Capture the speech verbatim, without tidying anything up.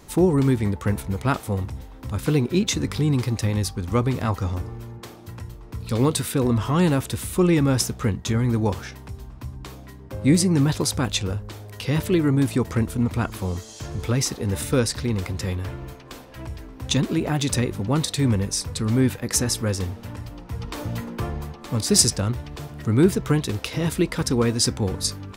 before removing the print from the platform by filling each of the cleaning containers with rubbing alcohol. You'll want to fill them high enough to fully immerse the print during the wash. Using the metal spatula, carefully remove your print from the platform and place it in the first cleaning container. Gently agitate for one to two minutes to remove excess resin. Once this is done, remove the print and carefully cut away the supports,